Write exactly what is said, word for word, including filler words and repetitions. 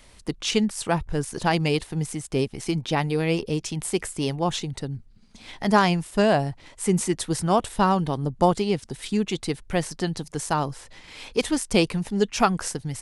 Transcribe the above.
the chintz wrappers that I made for Missus Davis in January eighteen sixty in Washington, and I infer, since it was not found on the body of the fugitive President of the South, it was taken from the trunks of Missus